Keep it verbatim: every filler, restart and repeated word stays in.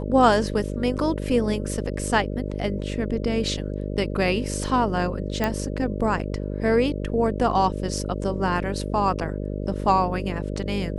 was with mingled feelings of excitement and trepidation that Grace Harlowe and Jessica Bright hurried toward the office of the latter's father the following afternoon.